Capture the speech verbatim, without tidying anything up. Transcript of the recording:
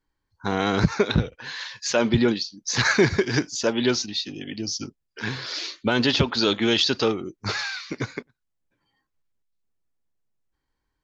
Ha. Sen biliyorsun işte. Sen, sen biliyorsun işte diye biliyorsun. Bence çok güzel. Güveçte tabii.